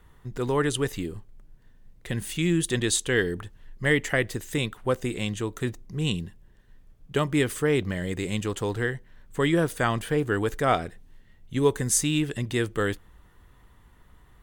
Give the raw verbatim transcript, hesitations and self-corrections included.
"The Lord is with you." Confused and disturbed, Mary tried to think what the angel could mean. "Don't be afraid, Mary," the angel told her, "for you have found favor with God. You will conceive and give birth